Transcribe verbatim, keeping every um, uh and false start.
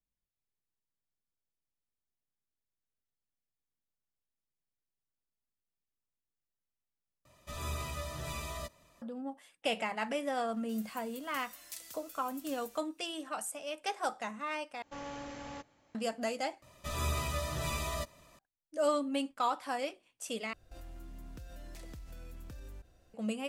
Đúng rồi. Kể cả là bây giờ mình thấy là cũng có nhiều công ty họ sẽ kết hợp cả hai cái việc đấy đấy. Ừ, mình có thấy, chỉ là của mình hay